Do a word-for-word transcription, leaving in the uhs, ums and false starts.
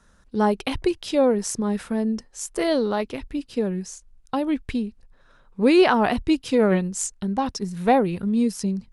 Like Epicurus, my friend, still like Epicurus. I repeat, we are Epicureans, and that is very amusing.